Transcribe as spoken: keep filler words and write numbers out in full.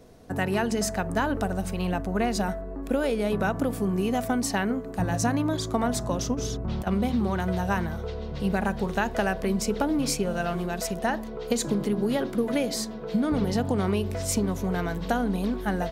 Materials és cabdal per definir la pobresa, però ella hi va aprofundir defensant que les ànimes, com els cossos, també moren de gana, i va recordar que la principal missió de la universitat és contribuir al progrés, no només econòmic, sinó fonamentalment en la